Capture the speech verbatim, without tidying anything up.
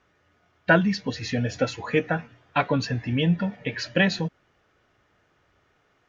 Tal disposición está sujeta a consentimiento expreso